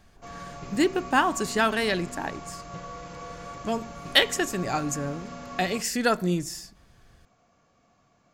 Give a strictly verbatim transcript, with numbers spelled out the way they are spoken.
Dit bepaalt dus jouw realiteit. Want ik zit in die auto en ik zie dat niet